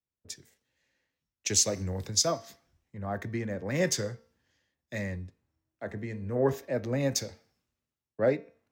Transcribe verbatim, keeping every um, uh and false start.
just like North and South. You know, I could be in Atlanta and I could be in North Atlanta, right?